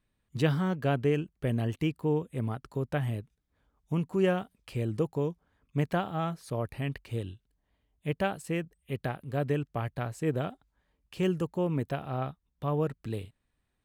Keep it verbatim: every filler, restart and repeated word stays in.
ᱡᱟᱦᱟᱸ ᱜᱟᱫᱮᱞ ᱯᱮᱱᱟᱞᱴᱤ ᱠᱚ ᱮᱢᱟᱫ ᱠᱚ ᱛᱟᱦᱮᱸᱫ ᱩᱱᱠᱩᱭᱟᱜ ᱠᱷᱮᱞ ᱫᱚᱠᱚ ᱢᱮᱛᱟᱜᱼᱟ ᱥᱚᱨᱴᱼᱦᱮᱱᱰ ᱠᱷᱮᱞ, ᱮᱴᱟᱜ ᱥᱮᱫ ᱮᱴᱟᱜ ᱜᱟᱫᱮᱞ ᱯᱟᱦᱴᱟ ᱥᱮᱫᱟᱜ ᱠᱷᱮᱞ ᱫᱚᱠᱚ ᱢᱮᱛᱟᱜᱼᱟ ᱯᱟᱣᱟᱨ ᱯᱞᱮ ᱾